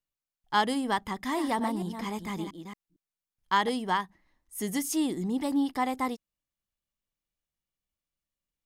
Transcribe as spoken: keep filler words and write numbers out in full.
あるいは高い山に行かれたり、あるいは涼しい海辺に行かれたり